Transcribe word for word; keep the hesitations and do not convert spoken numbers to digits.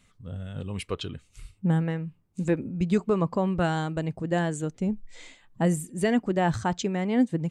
זה לא משפט שלי. מהמם. ובדיוק במקום בנקודה הזאת. אז זה נקודה אחת שהיא מעניינת,